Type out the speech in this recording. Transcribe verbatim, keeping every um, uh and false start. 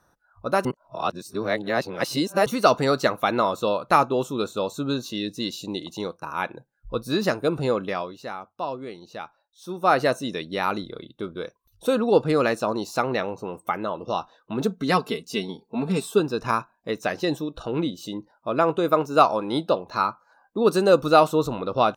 哦，大家哇，就是如何跟大家讲，其实在去找朋友讲烦恼的时候，大多数的时候是不是其实自己心里已经有答案了？我只是想跟朋友聊一下，抱怨一下，抒发一下自己的压力而已，对不对？所以如果朋友来找你商量什么烦恼的话，我们就不要给建议，我们可以顺着他，诶展现出同理心，哦，让对方知道哦你懂他。如果真的不知道说什么的话，